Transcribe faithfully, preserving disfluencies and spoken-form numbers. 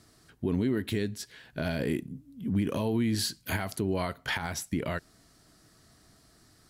When we were kids, uh, we'd always have to walk past the art.